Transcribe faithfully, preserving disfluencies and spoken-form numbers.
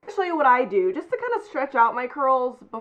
I'll show you what I do just to kind of stretch out my curls